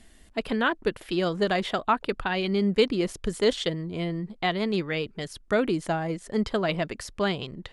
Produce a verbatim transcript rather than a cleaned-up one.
I cannot but feel that I shall occupy an invidious position in, at any rate, Miss Brodie's eyes, until I have explained.